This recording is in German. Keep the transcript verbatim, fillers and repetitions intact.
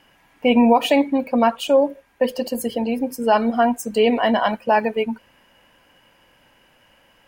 Gegen Washington Camacho richtete sich in diesem Zusammenhang zudem eine Anklage wegen